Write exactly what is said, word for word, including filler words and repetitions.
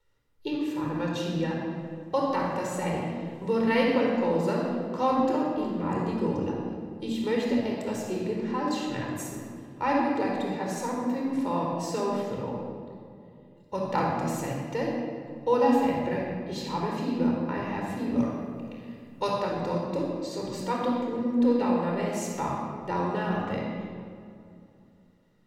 In farmacia. ottantasei. Vorrei qualcosa contro il mal di gola. Ich möchte etwas gegen Halsschmerzen. I would like to have something for sore throat. ottantasette. Ho la febbre. Ich habe Fieber. I have fever. ottantotto. Sono stato punto da una vespa, da un'ape.